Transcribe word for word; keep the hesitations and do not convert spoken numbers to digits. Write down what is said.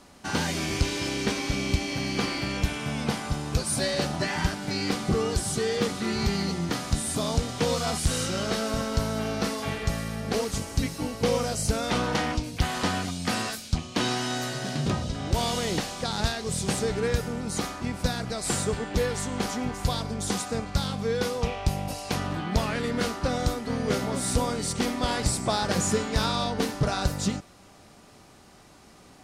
Você deve prosseguir. Só um coração modifica um coração. O homem carrega os seus segredos e verga sob o peso de um fardo insustentável, e morre alimentando emoções que mais parecem algo impraticável.